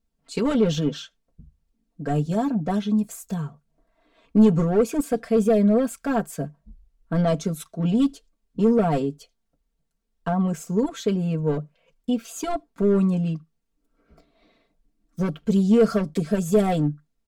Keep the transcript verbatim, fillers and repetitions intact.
Чего лежишь?» Гояр даже не встал, не бросился к хозяину ласкаться, а начал скулить и лаять. А мы слушали его и все поняли. «Вот приехал ты, хозяин,